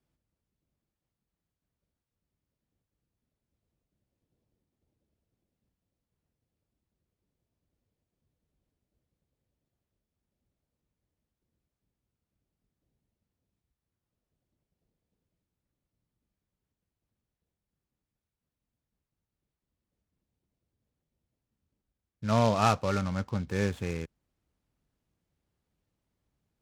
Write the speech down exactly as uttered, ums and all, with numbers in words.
No, ah, Pablo, no me contés. eh,